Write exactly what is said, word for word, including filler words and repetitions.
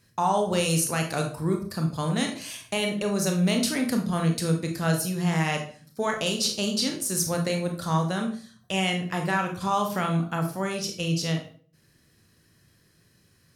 always like a group component. And it was a mentoring component to it because you had four H agents is what they would call them. And I got a call from a four H agent